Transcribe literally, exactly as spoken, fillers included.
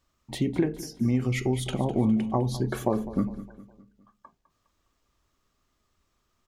Teplitz, Mährisch-Ostrau und Außig folgten.